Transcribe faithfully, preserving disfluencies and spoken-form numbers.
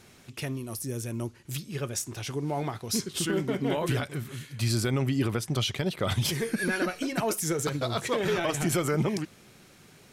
Die kennen ihn aus dieser Sendung wie ihre Westentasche. Guten Morgen, Markus. Schönen guten Morgen. Ja, diese Sendung wie ihre Westentasche kenne ich gar nicht. Nein, aber ihn aus dieser Sendung. Ach so, ja, aus ja. dieser Sendung.